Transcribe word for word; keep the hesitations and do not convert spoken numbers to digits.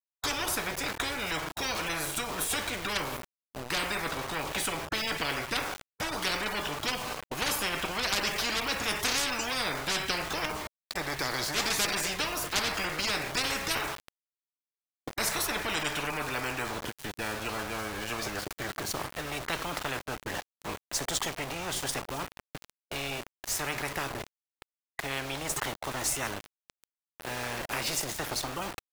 comment se fait-il que le corps, les autres, ceux qui doivent garder votre corps, qui sont payés par l'État pour garder votre corps, vont se retrouver à des kilomètres très loin de ton corps et de ta résidence, et de ta résidence avec le bien de l'État? Est-ce que ce n'est pas le détournement de la main-d'œuvre tout de suite? Je vais dire quelque chose. L'État contre le peuple. C'est tout ce que je peux dire sur ces points. Et c'est regrettable que le ministre provincial euh, agisse de cette façon. Donc,